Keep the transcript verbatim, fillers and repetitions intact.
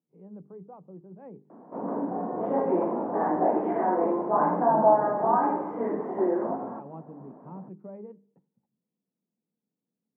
in the pre-stop. So he says, hey. I want them to be consecrated.